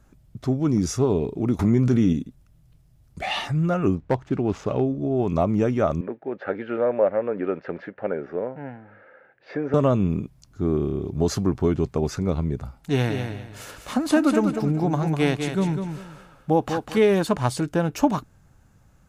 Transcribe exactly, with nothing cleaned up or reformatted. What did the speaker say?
두 분이서 우리 국민들이 맨날 윽박지르고 싸우고 남 이야기 안 듣고 자기 주장만 하는 이런 정치판에서 음. 신선한 그 모습을 보여줬다고 생각합니다. 예. 예. 판세도, 판세도 좀 궁금한, 궁금한 게, 게 지금, 지금 뭐 밖에서 봤을 때는 초박